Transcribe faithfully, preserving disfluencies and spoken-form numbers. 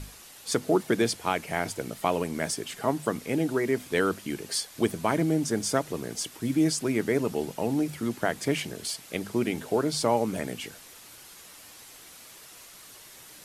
Support for this podcast and the following message come from Integrative Therapeutics, with vitamins and supplements previously available only through practitioners, including Cortisol Manager.